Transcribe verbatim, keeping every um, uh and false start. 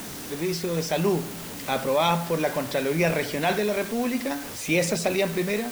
servicios de salud aprobadas por la Contraloría Regional de la República, si esa salía en primera,